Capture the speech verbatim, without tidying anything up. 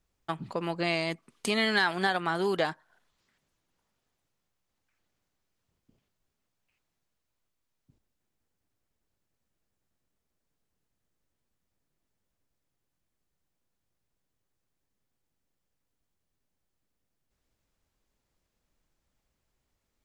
como que tienen una, una armadura.